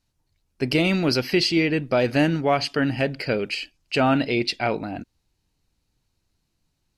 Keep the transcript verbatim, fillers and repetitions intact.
The game was officiated by then Washburn head coach John H. Outland.